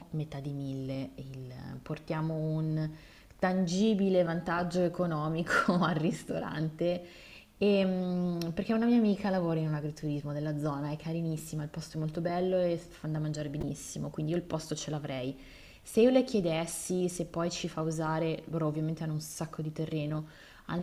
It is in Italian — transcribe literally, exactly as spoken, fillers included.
metà di mille, il, portiamo un tangibile vantaggio economico al ristorante. E, perché una mia amica lavora in un agriturismo della zona, è carinissima, il posto è molto bello e fa da mangiare benissimo, quindi io il posto ce l'avrei. Se io le chiedessi se poi ci fa usare, loro ovviamente hanno un sacco di terreno,